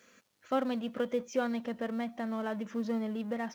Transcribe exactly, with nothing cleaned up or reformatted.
Forme di protezione che permettano la diffusione libera